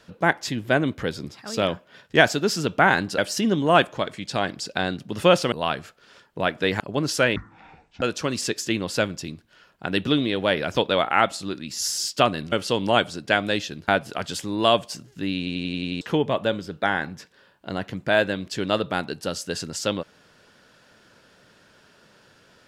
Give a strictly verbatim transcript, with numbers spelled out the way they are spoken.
Back to Venom Prison. Hell so, yeah. yeah, so this is a band. I've seen them live quite a few times. And, well, the first time live, like they, I want to say, either twenty sixteen or seventeen. And they blew me away. I thought they were absolutely stunning. I saw them live. It was at Damnation. I, I just loved the cool about them as a band. And I compare them to another band that does this in a similar